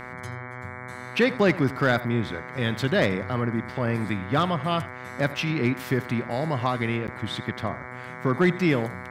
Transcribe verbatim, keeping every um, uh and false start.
Jake Blake with Craft Music, and today I'm going to be playing the Yamaha F G eight fifty all mahogany acoustic guitar. For a great deal,